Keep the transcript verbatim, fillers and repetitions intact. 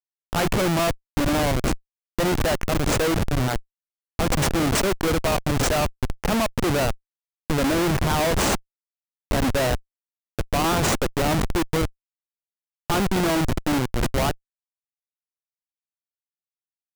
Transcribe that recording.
I came up, you know, I was getting to that conversation, and I, I was just feeling so good about myself. Come up to the, to the main house, and uh, the boss, the groundskeeper, unbeknownst to me, was watching.